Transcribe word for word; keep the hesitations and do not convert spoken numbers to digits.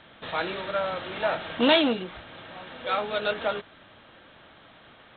पानी वगैरह मिला? नहीं मिली। क्या हुआ, नल चालू